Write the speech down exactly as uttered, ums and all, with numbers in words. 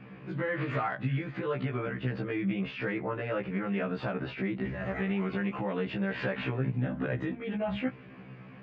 It's very bizarre. Do you feel like you have a better chance of maybe being straight one day? Like if you're on the other side of the street, did that have any, was there any correlation there sexually? No, but I did meet an Australian.